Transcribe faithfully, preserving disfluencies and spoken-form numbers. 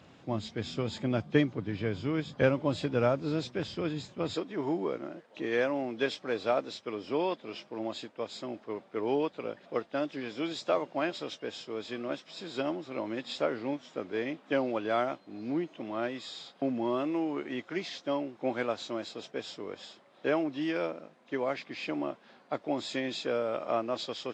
com as pessoas que no tempo de Jesus eram consideradas as pessoas em situação de rua, né? Que eram desprezadas pelos outros, por uma situação por, por outra. Portanto, Jesus estava com essas pessoas e nós precisamos realmente estar juntos também, ter um olhar muito mais humano e cristão com relação a essas pessoas. É um dia que eu acho que chama a consciência a nossa sociedade.